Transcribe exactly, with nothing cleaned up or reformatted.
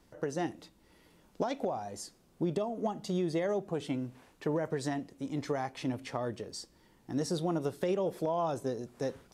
represent. Likewise, we don't want to use arrow pushing to represent the interaction of charges. And this is one of the fatal flaws that, that